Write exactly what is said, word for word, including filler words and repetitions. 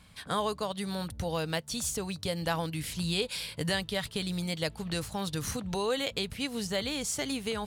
Un record du monde pour Mathys ce week-end a rendu Flier. Dunkerque éliminé de la Coupe de France de football. Et puis vous allez saliver en